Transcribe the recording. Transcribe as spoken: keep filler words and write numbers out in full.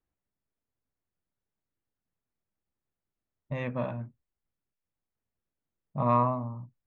ايه بقى؟ اه.